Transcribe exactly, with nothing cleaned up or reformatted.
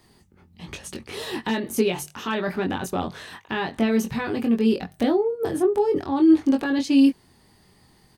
Interesting. Um, so yes, highly recommend that as well. Uh, there is apparently going to be a film at some point on the Vanity